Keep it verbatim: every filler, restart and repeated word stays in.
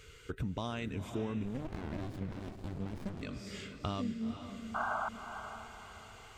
or combine and form. Um,